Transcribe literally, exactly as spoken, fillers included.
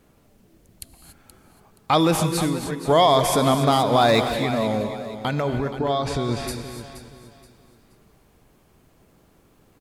I listen to Rick Ross, and I'm not like, you know, I know Rick Ross is